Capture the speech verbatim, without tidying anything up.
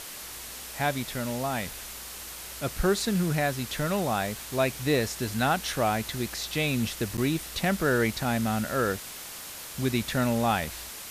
have eternal life. A person who has eternal life like this does not try to exchange the brief temporary time on earth with eternal life.